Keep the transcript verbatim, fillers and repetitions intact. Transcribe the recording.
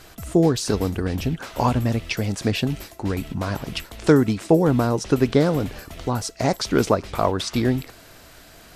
Four-cylinder engine, automatic transmission, great mileage, thirty-four miles to the gallon, plus extras like power steering,